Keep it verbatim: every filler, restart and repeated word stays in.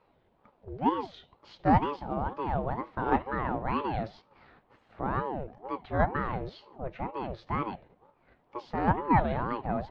This studies audio with a five mile radius from the turbines, which remain static. The sound really only goes